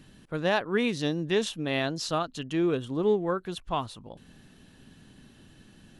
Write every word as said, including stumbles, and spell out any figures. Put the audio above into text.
For that reason, this man sought to do as little work as possible.